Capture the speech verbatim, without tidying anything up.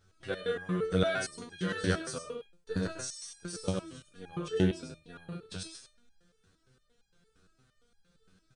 relax with the jersey up. So this, this stuff, you know, dreams, you know, just